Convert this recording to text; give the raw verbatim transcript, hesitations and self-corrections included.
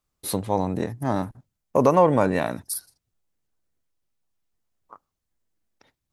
olsun falan diye. Ha. O da normal yani.